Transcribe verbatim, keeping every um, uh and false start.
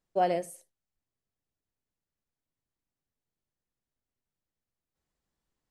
¿Cuál es?